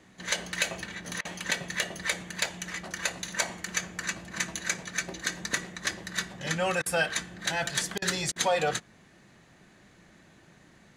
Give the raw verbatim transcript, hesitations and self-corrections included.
And notice that I have to spin these quite a